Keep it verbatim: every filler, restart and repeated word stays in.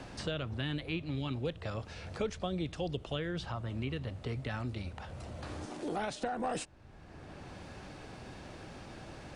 Set of then eight and one Whitko, Coach Bunge told the players how they needed to dig down deep. Last time I